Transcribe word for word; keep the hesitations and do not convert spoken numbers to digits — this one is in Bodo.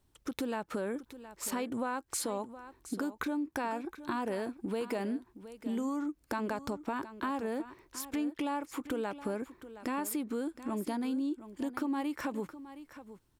फुथुलाफोर, साइडवाक चक, गोख्रों कार आरो वैगन, लुर, गांगाथफा आरो स्प्रिंकलार फुथुलाफोर गासैबो रंजानायनि रोखोमारि खाबु।